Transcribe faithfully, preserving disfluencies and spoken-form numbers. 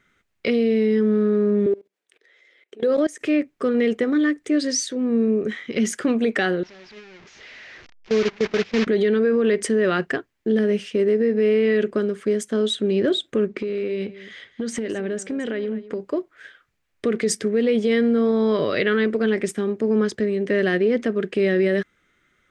Em, luego es que con el tema lácteos es un, es complicado, ¿sabes? Porque, por ejemplo, yo no bebo leche de vaca. La dejé de beber cuando fui a Estados Unidos porque, no sé, la verdad es que me rayó un poco porque estuve leyendo, era una época en la que estaba un poco más pendiente de la dieta porque había